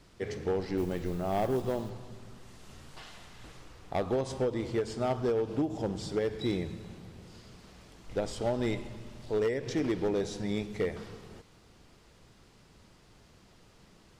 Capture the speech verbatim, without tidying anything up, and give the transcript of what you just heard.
riječ Božju među narodom, a Gospod ih je snabdeo Duhom Svetim, da su oni lečili bolesnike.